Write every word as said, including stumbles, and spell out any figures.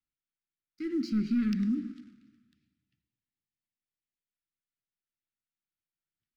Didn't you hear him?